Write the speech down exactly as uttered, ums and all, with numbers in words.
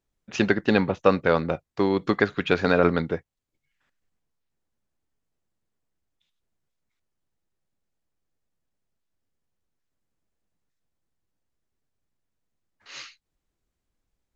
Siento que tienen bastante onda. ¿Tú, tú qué escuchas generalmente?